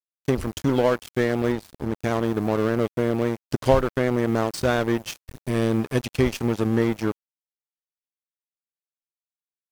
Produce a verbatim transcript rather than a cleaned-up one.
came from two large families in the county, the Martorano family, the Carter family in Mount Savage, and education was a major